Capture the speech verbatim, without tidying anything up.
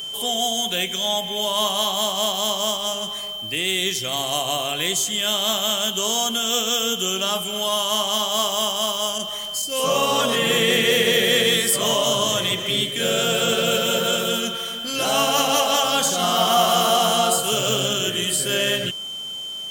Fond des grands bois, déjà les chiens donnent de la voix. Sonnez, sonnez piqueux, la chasse du Seigneur.